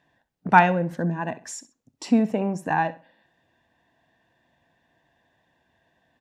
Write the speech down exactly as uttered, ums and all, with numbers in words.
bioinformatics. Two things that